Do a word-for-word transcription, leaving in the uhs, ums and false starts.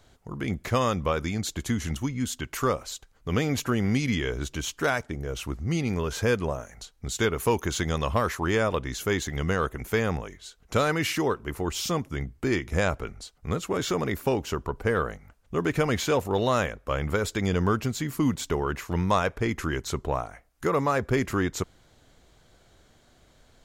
We're being conned by the institutions we used to trust. The mainstream media is distracting us with meaningless headlines instead of focusing on the harsh realities facing American families. Time is short before something big happens, and that's why so many folks are preparing. They're becoming self-reliant by investing in emergency food storage from My Patriot Supply. Go to My Patriot Supply.